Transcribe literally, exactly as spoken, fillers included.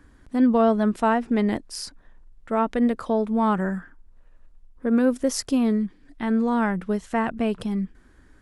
Then boil them five minutes. Drop into cold water. Remove the skin and lard with fat bacon.